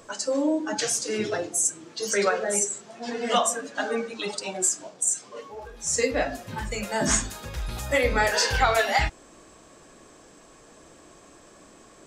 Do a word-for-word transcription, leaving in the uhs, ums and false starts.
at all. I just do weights, just free weights. weights. Lots of Olympic lifting and squats. Super. I think that's pretty much covered it.